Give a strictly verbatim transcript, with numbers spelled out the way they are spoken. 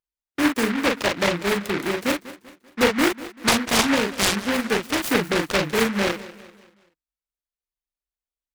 uy tín được cộng đồng game thủ yêu thích. Được biết, bóng cá mờ cánh game được phát triển bởi cổng game mờ.